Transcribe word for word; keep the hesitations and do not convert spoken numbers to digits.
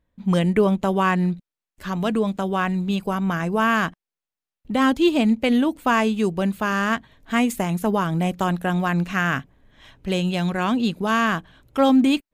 เหมือนดวงตะวันคำว่าดวงตะวันมีความหมายว่าดาวที่เห็นเป็นลูกไฟอยู่บนฟ้าให้แสงสว่างในตอนกลางวันค่ะเพลงยังร้องอีกว่ากลมดิก